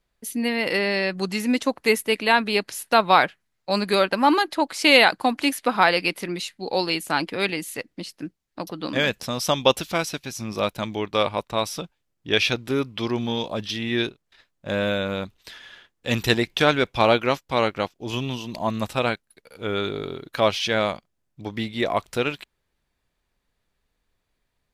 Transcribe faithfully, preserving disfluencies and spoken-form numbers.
Şimdi e, Budizmi çok destekleyen bir yapısı da var. Onu gördüm ama çok şey kompleks bir hale getirmiş bu olayı sanki öyle hissetmiştim okuduğumda. Evet, sanırsam Batı felsefesinin zaten burada hatası yaşadığı durumu, acıyı eee, entelektüel ve paragraf paragraf uzun uzun anlatarak eee, karşıya bu bilgiyi aktarır